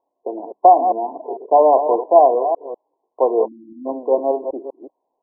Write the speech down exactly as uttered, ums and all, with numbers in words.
en España estaba apoyado por el movimiento anarquista